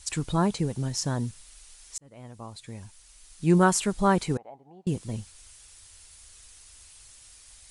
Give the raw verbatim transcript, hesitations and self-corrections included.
must reply to it, my son, said Anne of Austria. You must reply to it, and immediately.